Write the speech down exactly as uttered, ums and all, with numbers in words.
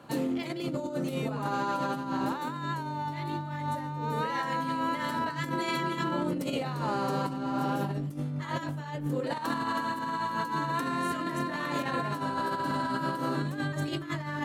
Emi mudi wa. Emi kwanza kula nyuna pandemia mundial. Arafat kula.